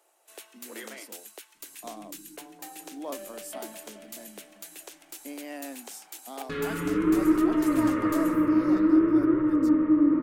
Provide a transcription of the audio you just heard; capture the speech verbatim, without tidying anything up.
What do you mean? Um, love her sign for the menu. And um, I think, I think I'm not a fan of the